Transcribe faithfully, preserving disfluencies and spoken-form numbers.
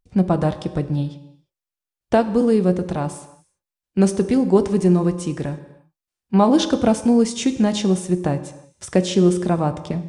на подарки под ней. Так было и в этот раз. Наступил год водяного тигра. Малышка проснулась, чуть начало светать, вскочила с кроватки.